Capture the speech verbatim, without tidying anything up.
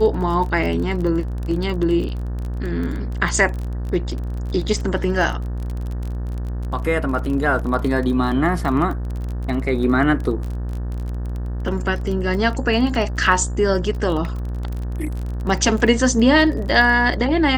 mau kayaknya belinya beli hmm, aset, which, which is tempat tinggal. Oke, tempat tinggal. Tempat tinggal di mana sama yang kayak gimana tuh? Tempat tinggalnya aku pengennya kayak kastil gitu loh. Macam Princess Diana, Diana